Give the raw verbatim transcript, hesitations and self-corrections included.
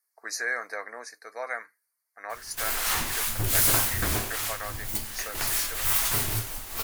Kui see on diagnoositud varem, on arst tõenäoliselt kirjutanud välja kiirepreparaadi, mis saab sisse võtta.